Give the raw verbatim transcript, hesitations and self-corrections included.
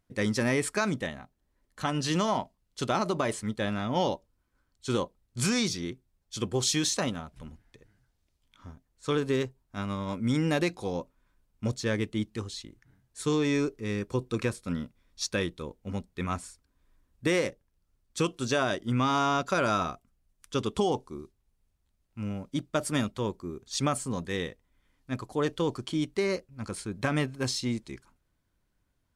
たらいいんじゃないですかみたいな感じの、ちょっとアドバイスみたいなのを、ちょっと随時、ちょっと募集したいなと思って。はい。それで、あの、みんなでこう、持ち上げていってほしい。そういう、えー、ポッドキャストにしたいと思ってます。で、ちょっとじゃあ今から、ちょっとトーク、もう一発目のトークしますので、なんかこれトーク聞いて、なんかそういうダメ出しというか、